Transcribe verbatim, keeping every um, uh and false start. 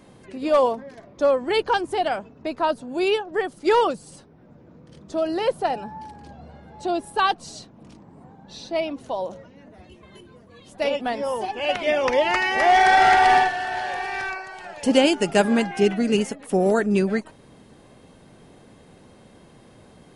you to reconsider, because we refuse to listen to such shameful statements. Thank you. Thank you. Yeah. Today, the government did release four new requests